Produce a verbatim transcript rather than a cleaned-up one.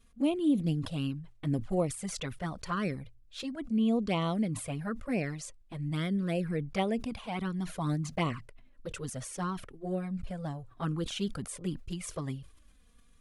When evening came and the poor sister felt tired, she would kneel down and say her prayers, and then lay her delicate head on the fawn's back, which was a soft, warm pillow on which she could sleep peacefully.